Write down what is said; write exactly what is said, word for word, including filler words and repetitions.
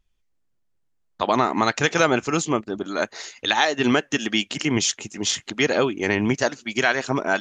طب انا ما انا كده كده من الفلوس ما بت... بال- العائد المادي اللي بيجي لي مش كت... مش كبير قوي يعني. ال مية ألف بيجي لي عليه خم...